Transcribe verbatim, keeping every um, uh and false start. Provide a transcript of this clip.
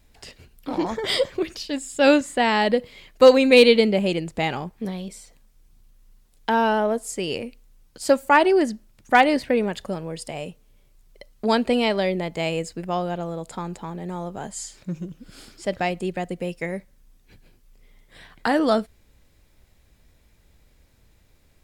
which is so sad. But we made it into Hayden's panel. Nice. Uh, let's see. So Friday was Friday was pretty much Clone Wars Day. One thing I learned that day is we've all got a little tauntaun in all of us. Said by D. Bradley Baker. I love